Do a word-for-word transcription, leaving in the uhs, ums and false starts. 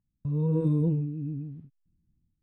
ஓம்.